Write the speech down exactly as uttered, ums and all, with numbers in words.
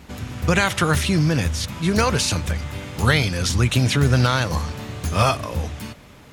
But after a few minutes, you notice something. Rain is leaking through the nylon. Uh-oh.